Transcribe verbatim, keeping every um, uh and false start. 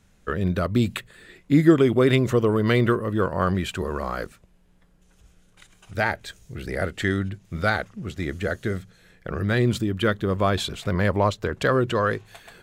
in Dabiq, eagerly waiting for the remainder of your armies to arrive. That was the attitude, that was the objective, and remains the objective of ISIS. They may have lost their territory,